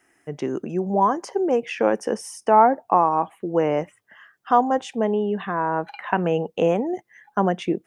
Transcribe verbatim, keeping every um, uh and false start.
Do. You want to make sure to start off with how much money you have coming in, how much you've